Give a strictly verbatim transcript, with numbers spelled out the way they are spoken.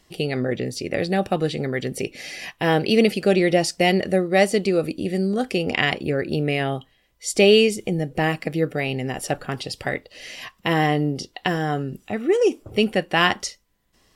emergency. There's no publishing emergency. Um, even if you go to your desk, then the residue of even looking at your email stays in the back of your brain, in that subconscious part. And um, I really think that that